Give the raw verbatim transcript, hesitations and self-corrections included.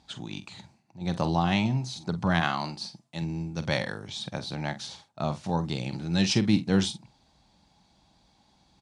Next week, they get the Lions, the Browns, and the Bears as their next uh, four games. And there should be, there's